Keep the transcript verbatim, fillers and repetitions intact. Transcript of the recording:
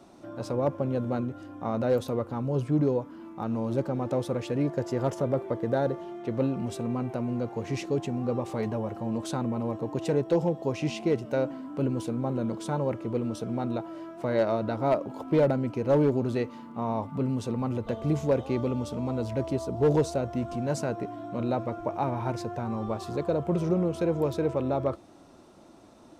د ثواب په نیت باندې دا یو سبق آموز ویډیو نو ځکه ما تاسو سره شریک کړه چې غټ سبق پکې دا دی چې بل مسلمان ته مونږ کوشش کوو چې مونږ به فایده ورکوو نقصان به نه ورکوو که چېرې ته هم کوشش کوې چې ته بل مسلمان له نقصان ورکړې بل مسلمان له دغه خپې اډمې کې روی غورځې بل مسلمان له تکلیف ورکړې بل مسلمان له زړه کې بغض ساتي کینه ساتي نو الله پاک په هغه هر څه تا نه وباسي ځکه د پټ زړونو صرف او صرف الله پاک